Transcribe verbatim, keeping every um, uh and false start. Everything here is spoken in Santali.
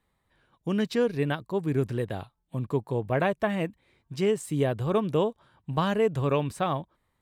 ᱩᱱᱩᱪᱟᱹᱨ ᱨᱮᱱᱟᱜ ᱠᱚ ᱵᱤᱨᱩᱫᱽ ᱞᱮᱫᱼᱟ ᱾ ᱩᱱᱠᱩ ᱠᱚ ᱵᱟᱰᱟᱭ ᱛᱟᱦᱮᱸᱫ ᱡᱮ ᱥᱤᱭᱟ ᱫᱷᱚᱨᱚᱢ ᱫᱚ ᱵᱟᱦᱨᱮ ᱫᱷᱚᱨᱚᱢ ᱥᱟᱶ